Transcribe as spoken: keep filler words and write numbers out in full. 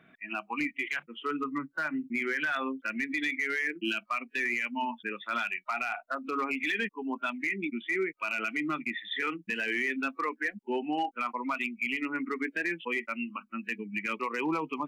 en la política, los sueldos no están nivelados, también tiene que ver la parte, digamos, de los salarios, para tanto los alquileres como también, inclusive, para la misma adquisición de la vivienda propia, como transformar inquilinos en propietarios, hoy están bastante complicados. Lo regula automáticamente